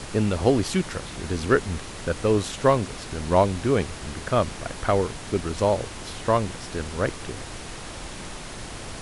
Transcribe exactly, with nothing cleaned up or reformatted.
In the Holy Sutras it is written that those strongest in wrongdoing can become, by power of good resolve, strongest in right doing.